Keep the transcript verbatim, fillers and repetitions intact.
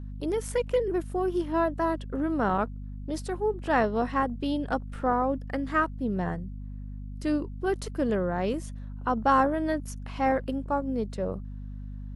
In a second before he heard that remark, Mister Hoopdriver had been a proud and happy man. To particularize, a baronet's heir incognito.